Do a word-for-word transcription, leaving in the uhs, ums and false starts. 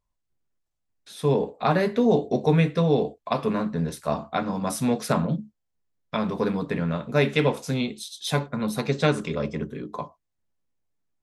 そう、あれとお米と、あとなんていうんですか、あの、まあ、スモークサーモン、あの、どこでも売ってるような、がいけば普通にしゃ、あの、鮭茶漬けがいけるというか、